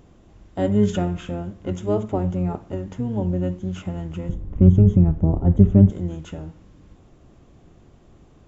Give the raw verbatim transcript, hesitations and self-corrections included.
At this juncture, it's worth pointing out that the two mobility challenges facing Singapore are different in nature.